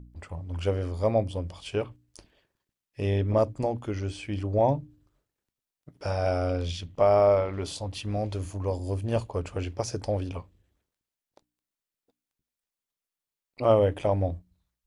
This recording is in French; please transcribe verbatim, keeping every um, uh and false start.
tu vois. Donc j'avais vraiment besoin de partir. Et maintenant que je suis loin, bah, j'ai pas le sentiment de vouloir revenir, quoi. Tu vois, j'ai pas cette envie-là. Ouais, ouais, clairement.